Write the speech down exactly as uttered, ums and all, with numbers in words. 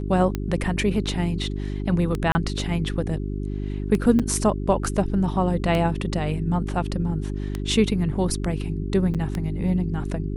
Well, the country had changed, and we were bound to change with it. We couldn't stop boxed up in the hollow day after day and month after month, shooting and horse breaking, doing nothing and earning nothing.